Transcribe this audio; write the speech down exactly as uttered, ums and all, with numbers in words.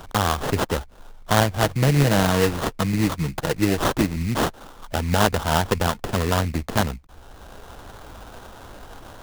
Ah, sister, I've had many an hour's amusement at your schemes on my behalf about Caroline Buchanan.